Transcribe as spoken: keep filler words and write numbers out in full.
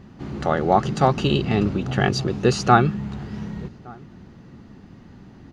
toy walkie-talkie, and we transmit this time.